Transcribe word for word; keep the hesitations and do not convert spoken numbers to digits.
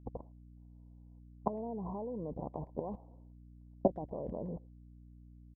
Olen aina halunnut rakastua epätoivoisesti.